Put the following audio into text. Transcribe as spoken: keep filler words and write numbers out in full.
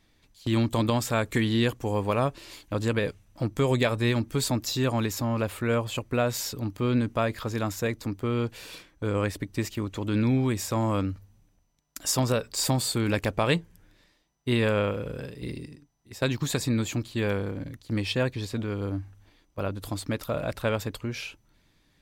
qui ont tendance à accueillir pour euh, voilà, leur dire ben, on peut regarder, on peut sentir en laissant la fleur sur place, on peut ne pas écraser l'insecte, on peut euh, respecter ce qui est autour de nous et sans, euh, sans, sans se l'accaparer. Et, euh, et, et ça, du coup, ça c'est une notion qui, euh, qui m'est chère et que j'essaie de, voilà, de transmettre à, à travers cette ruche.